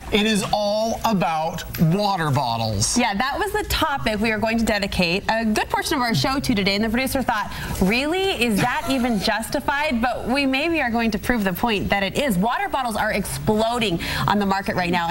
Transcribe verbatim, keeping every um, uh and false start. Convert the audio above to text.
It is all about water bottles. Yeah, that was the topic we are going to dedicate a good portion of our show to today, and the producer thought, really, is that even justified? But we maybe are going to prove the point that it is. Water bottles are exploding on the market right now.